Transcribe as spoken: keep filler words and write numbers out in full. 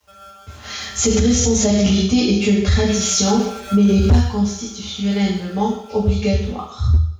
Cette responsabilité est une tradition, mais n'est pas constitutionnellement obligatoire.